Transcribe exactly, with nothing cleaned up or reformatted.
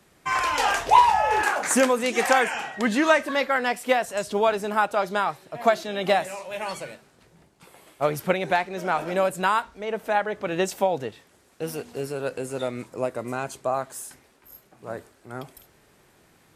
Cymbals eat guitars. Would you like to make our next guess as to what is in Hot Dog's mouth? A question and a guess. Wait, wait, hold on a second. Oh, he's putting it back in his mouth. We know it's not made of fabric, but it is folded. Is it? Is it? A, is it a like a Matchbox? Like no.